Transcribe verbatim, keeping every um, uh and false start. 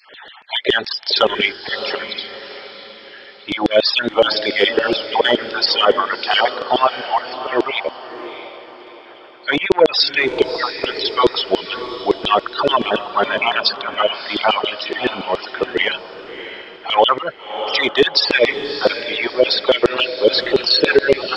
against Sony Pictures. U S investigators blamed the cyber attack on North Korea. A U S State Department spokeswoman would not comment when asked about the outage in North Korea. However, she did say that the U S government was considering